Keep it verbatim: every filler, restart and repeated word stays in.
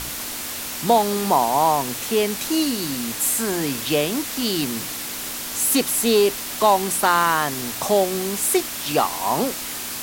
夢望天梯似人見，涉涉江山空識樣。